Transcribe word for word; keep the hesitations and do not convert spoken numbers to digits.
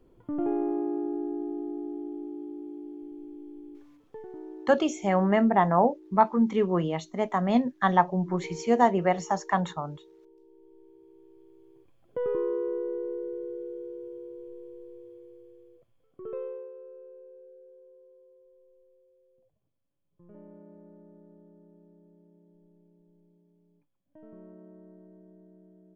Tot i ser un membre nou, va contribuir estretament en la composició de diverses cançons.